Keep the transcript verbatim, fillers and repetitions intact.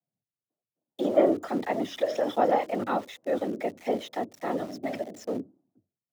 Ihnen kommt eine Schlüsselrolle im Aufspüren gefälschter Zahlungsmittel zu.